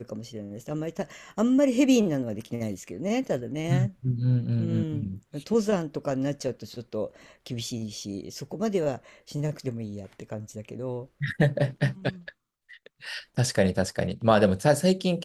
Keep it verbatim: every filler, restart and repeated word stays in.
るかもしれないです。あんまりた、あんまりヘビーなのはできないですけどね、ただね。うんうんうんうんううん。ん。登山とかになっちゃうとちょっと厳しいし、そこまではしなくてもいいやって感じだけど。うん。確かに確かに。まあでもさ最近